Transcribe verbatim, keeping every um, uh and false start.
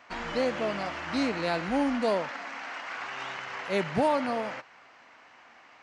devono dirle al mondo: è buono